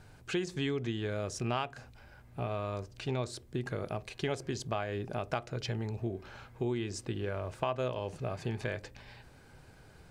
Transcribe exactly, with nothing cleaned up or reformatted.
Please view the uh, S N A C uh, keynote speaker, uh, keynote speech by uh, Doctor Chen Minghu, who is the uh, father of uh, FinFET.